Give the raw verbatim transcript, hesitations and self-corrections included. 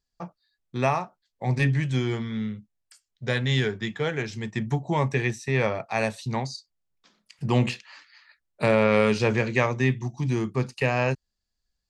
Là, en début de, hum, d'année euh, d'école, je m'étais beaucoup intéressé euh, à la finance. Donc, euh, j'avais regardé beaucoup de podcasts,